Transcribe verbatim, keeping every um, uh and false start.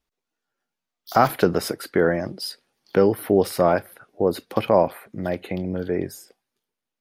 After this experience, Bill Forsyth was put off making movies.